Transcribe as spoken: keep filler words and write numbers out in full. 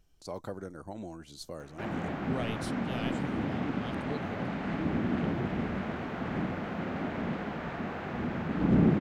It's all covered under homeowners as far as I know. Right. Yeah.